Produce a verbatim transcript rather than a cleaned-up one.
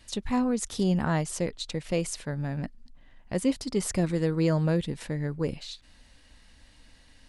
Mister Power's keen eye searched her face for a moment, as if to discover the real motive for her wish.